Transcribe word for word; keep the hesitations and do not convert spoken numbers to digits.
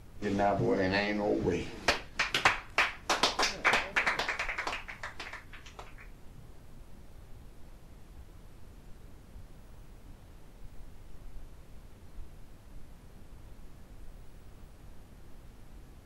Getting out boy, there ain't no way.